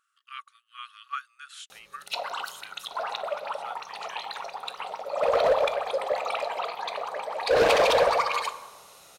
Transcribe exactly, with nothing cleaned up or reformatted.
Aquawater in this steamer.